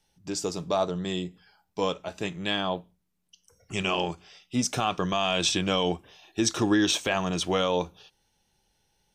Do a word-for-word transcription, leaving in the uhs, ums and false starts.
this doesn't bother me. But I think now, you know, he's compromised, you know, his career's failing as well.